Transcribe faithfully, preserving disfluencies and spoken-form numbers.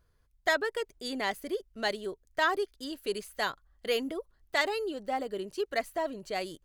తబకత్ ఇ నాసిరి మరియు తారిఖ్ ఇ ఫిరిష్తా రెండూ తరైన్ యుద్ధాల గురించి ప్రస్తావించాయి.